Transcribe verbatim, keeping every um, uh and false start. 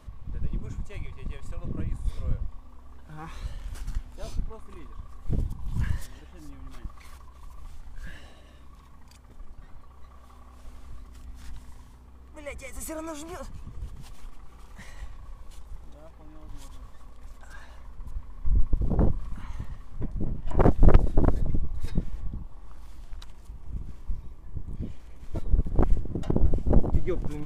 Да ты не будешь вытягивать, я тебе все равно проезд устрою. Ага. Сейчас ты просто лезешь. Не обращай на него внимания. Блять, это все равно жмет. Да, вполне возможно. Ёб твою.